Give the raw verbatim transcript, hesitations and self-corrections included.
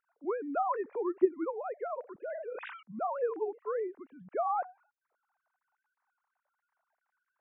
When naughty poor kids we don't like, God will protect us. Not a little phrase, which is God.